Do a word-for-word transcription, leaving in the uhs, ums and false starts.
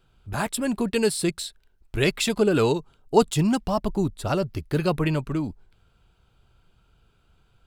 Batsman కొట్టిన six ప్రేక్షకులలో ఓ చిన్న పాపకు చాలా దగ్గరగా పడినప్పుడు.